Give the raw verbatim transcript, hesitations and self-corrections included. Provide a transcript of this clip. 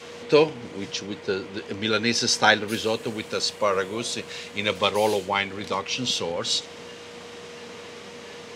which with the, the Milanese style risotto with asparagus in a Barolo wine reduction sauce.